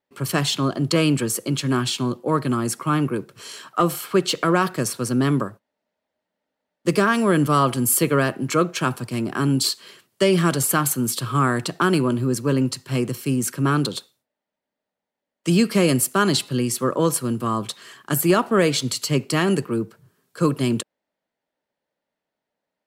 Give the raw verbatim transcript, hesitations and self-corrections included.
professional and dangerous international organised crime group, of which Arrakis was a member. The gang were involved in cigarette and drug trafficking, and they had assassins to hire to anyone who was willing to pay the fees commanded. The U K and Spanish police were also involved, as the operation to take down the group, codenamed